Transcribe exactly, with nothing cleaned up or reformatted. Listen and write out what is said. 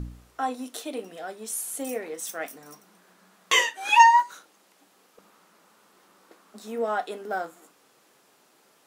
Are you kidding me? Are you serious right now? Yeah! You are in love.